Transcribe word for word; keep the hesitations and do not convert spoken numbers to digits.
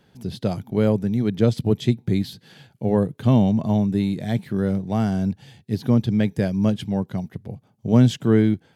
the stock? Well, the new adjustable cheek piece or comb on the Acura line is going to make that much more comfortable. One screw